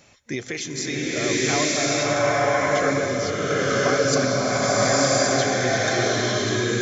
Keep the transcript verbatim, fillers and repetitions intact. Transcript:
The efficiency of Alpine turbines, combined cycle